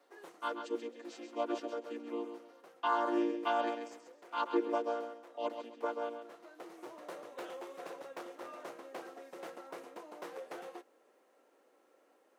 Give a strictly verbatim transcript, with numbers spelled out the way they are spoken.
আঞ্চলিক কৃষি গবেষণা কেন্দ্র আর এ আর এস আপেল বাগান অর্কিড বাগান।